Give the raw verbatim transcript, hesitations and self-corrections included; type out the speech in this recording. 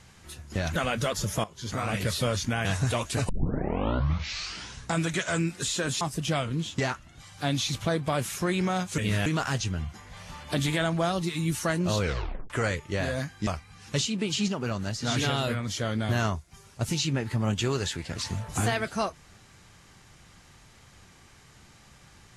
Yeah. It's not like Doctor Fox. It's not right. like her first name, yeah. Doctor. And the and uh, Martha Jones. Yeah. And she's played by Freema. Yeah. Freema Agyeman. And do you get on well? Are you friends? Oh yeah. Great. Yeah. Yeah. yeah. Has she been? She's not been on this. No, she, she hasn't been on the show. No. No. I think she may be coming on Jewel this week actually. Sarah Cox.